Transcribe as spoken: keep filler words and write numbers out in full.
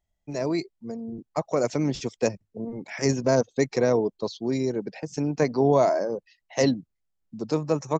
قوي من اقوى الافلام اللي شفتها، من حيث بقى الفكره والتصوير، بتحس ان انت جوه آه، حلم. بتفضل تفكر